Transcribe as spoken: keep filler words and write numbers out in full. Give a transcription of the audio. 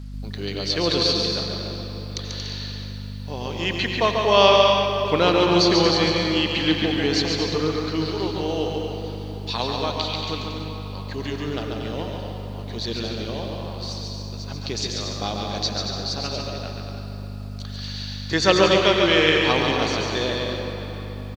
교회가 세워졌습니다. 어, 이 핍박과 고난으로 세워진 이 빌립보 교회 성도들은 그 후로도 바울과 깊은 교류를 나누며 교제를 하며 함께 마음을 같이 나누며 살아갑니다. 데살로니가 교회에 바울이 갔을 때